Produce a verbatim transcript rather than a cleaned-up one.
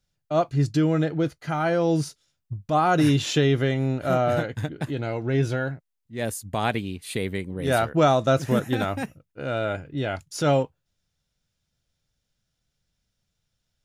Up, he's doing it with Kyle's body shaving, uh, you know, razor. Yes, body shaving razor. Yeah, well, that's what, you know, uh, yeah. So